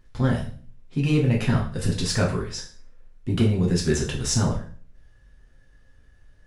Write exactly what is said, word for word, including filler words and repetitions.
plan, he gave an account of his discoveries, beginning with his visit to the cellar.